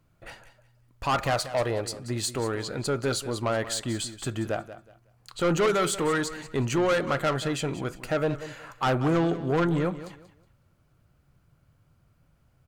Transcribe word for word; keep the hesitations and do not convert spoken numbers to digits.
podcast audience these stories, and so this was my excuse to do that. So enjoy those stories. Enjoy my conversation with Kevin. I will warn you,